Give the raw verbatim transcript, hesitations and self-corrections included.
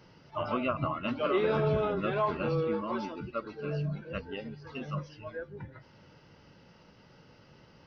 En regardant l'interphase, je note que l'instrument est de fabrication italienne très ancienne.